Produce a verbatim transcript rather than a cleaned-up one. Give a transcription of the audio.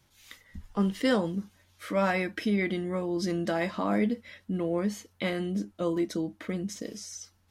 On film, Fry appeared in roles in "Die Hard", "North", and "A Little Princess".